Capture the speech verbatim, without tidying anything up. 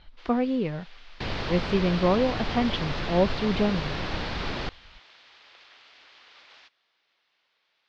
for a year, receiving royal attentions all through Germany.